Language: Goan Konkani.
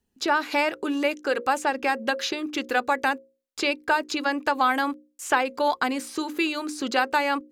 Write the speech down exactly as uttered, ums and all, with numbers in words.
च्या हेर उल्लेख करपासारक्या दक्षिण चित्रपटांत चेक्का चिवंता वाणम, सायको आनी सूफीयुम सुजातायम